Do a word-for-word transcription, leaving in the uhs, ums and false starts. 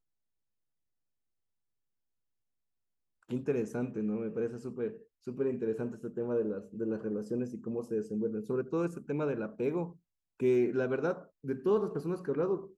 Qué interesante, ¿no? Me parece súper, súper interesante este tema de las, de las relaciones y cómo se desenvuelven. Sobre todo este tema del apego, que la verdad, de todas las personas que he hablado,